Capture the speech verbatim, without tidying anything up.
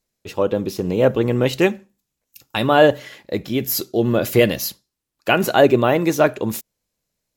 ich heute ein bisschen näher bringen möchte. Einmal geht's um Fairness. Ganz allgemein gesagt um